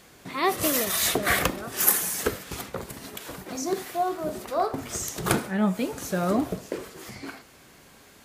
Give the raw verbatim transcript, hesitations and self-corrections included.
Packing is good enough. Is it filled with books? I don't think so.